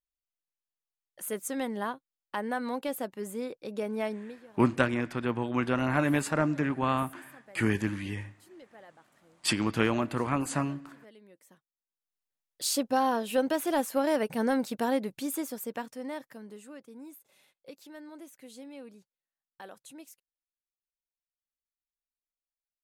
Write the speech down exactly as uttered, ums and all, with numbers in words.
Cette semaine-là, Anna manqua sa pesée et gagna une meilleure. 온 땅에 터져 복음을 전하는 하나님의 사람들과 교회들 위해 지금부터 영원토록 항상. Je sais pas, je viens de passer la soirée avec un homme qui parlait de pisser sur ses partenaires comme de jouer au tennis et qui m'a demandé ce que j'aimais au lit. Alors tu m'excuses.